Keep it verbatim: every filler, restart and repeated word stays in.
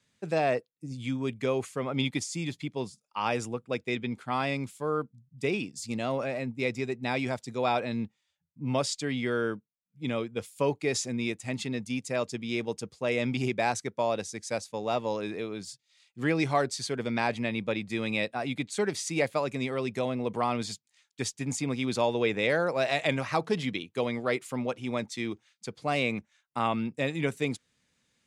that you would go from, I mean, you could see just people's eyes looked like they'd been crying for days, you know, and the idea that now you have to go out and muster your, you know, the focus and the attention to detail to be able to play N B A basketball at a successful level. It, it was really hard to sort of imagine anybody doing it. Uh, you could sort of see, I felt like in the early going, LeBron was just, just didn't seem like he was all the way there. And how could you be going right from what he went to, to playing? Um, and, you know, things